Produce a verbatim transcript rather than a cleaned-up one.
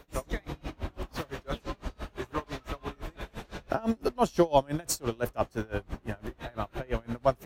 Um, I'm not sure. I mean, that's sort of left up to the, you know, the M R P. I mean, the one thing